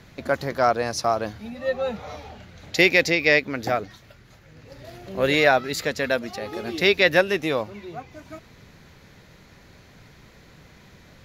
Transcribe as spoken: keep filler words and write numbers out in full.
इकट्ठे कर रहे हैं सारे। ठीक है ठीक है, एक मिनट झाल। और ये आप इसका चढ़ा भी चेक करें। ठीक है, जल्दी थी हो।